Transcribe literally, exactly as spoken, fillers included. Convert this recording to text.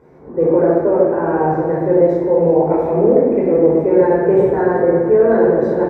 de corazón a asociaciones como AFAMUR, que proporcionan esta atención a las personas